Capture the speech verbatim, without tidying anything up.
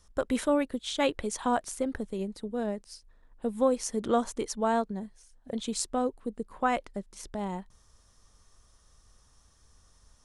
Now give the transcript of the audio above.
But before he could shape his heart's sympathy into words, her voice had lost its wildness, and she spoke with the quiet of despair.